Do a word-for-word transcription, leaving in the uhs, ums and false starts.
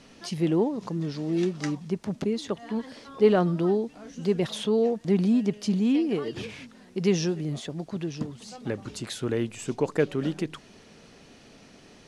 petits vélos comme jouets, des, des poupées surtout, des landaus, des berceaux, des lits, des petits lits et, et des jeux bien sûr, beaucoup de jeux aussi. La boutique Soleil du Secours catholique est tout.